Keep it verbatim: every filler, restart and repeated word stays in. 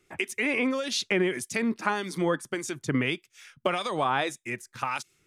It's in English, and it was ten times more expensive to make, but otherwise, it's cost